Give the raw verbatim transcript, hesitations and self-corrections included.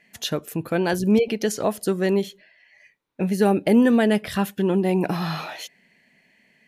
schöpfen können. Also mir geht es oft so, wenn ich irgendwie so am Ende meiner Kraft bin und denke, oh, ich